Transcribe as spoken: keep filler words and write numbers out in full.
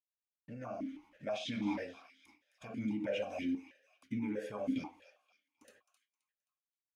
Non, ma chérie, répondit Paganel, ils ne le feront pas.